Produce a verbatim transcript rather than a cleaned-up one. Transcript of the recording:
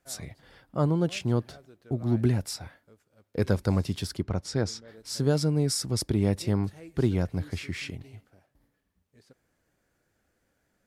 оно начнет углубляться. Это автоматический процесс, связанный с восприятием приятных ощущений.